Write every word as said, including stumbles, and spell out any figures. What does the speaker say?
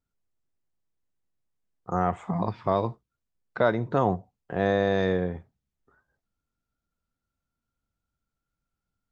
Ah, fala, fala. Cara, então, é...